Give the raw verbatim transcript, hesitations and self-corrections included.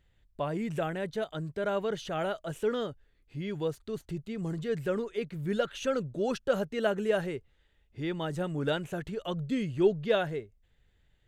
पायी जाण्याच्या अंतरावर शाळा असणं ही वस्तुस्थिती म्हणजे जणू एक विलक्षण गोष्ट हाती लागली आहे. हे माझ्या मुलांसाठी अगदी योग्य आहे.